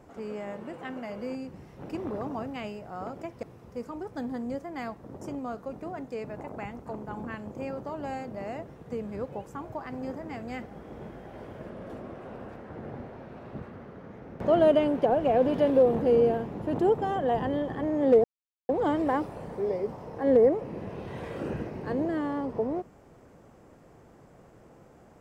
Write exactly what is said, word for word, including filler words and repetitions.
Thì Đức Anh này đi kiếm bữa mỗi ngày ở các chợ, thì không biết tình hình như thế nào. Xin mời cô chú, anh chị và các bạn cùng đồng hành theo Tố Lê để tìm hiểu cuộc sống của anh như thế nào nha. Tố Lê đang chở gạo đi trên đường thì phía trước á, là anh anh Liễm, đúng rồi anh Bảo? Liễm. Anh Liễm. Anh cũng